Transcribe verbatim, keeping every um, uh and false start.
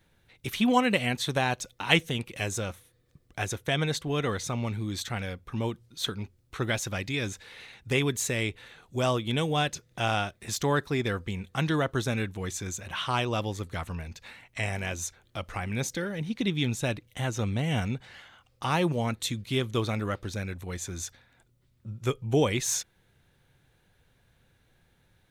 If he wanted to answer that, I think as a as a feminist would, or as someone who is trying to promote certain progressive ideas, they would say, well, you know what? Uh, historically, there have been underrepresented voices at high levels of government. And as a prime minister, and he could have even said, as a man, I want to give those underrepresented voices the voice.